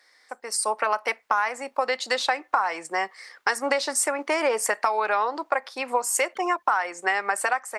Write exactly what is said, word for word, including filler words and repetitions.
essa pessoa para ela ter paz e poder te deixar em paz, né? Mas não deixa de ser o interesse, você tá orando para que você tenha paz, né? Mas será que você